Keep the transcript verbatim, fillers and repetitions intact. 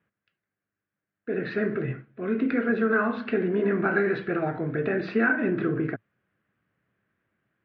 Per exemple, polítiques regionals que eliminen barreres per a la competència entre ubicacions.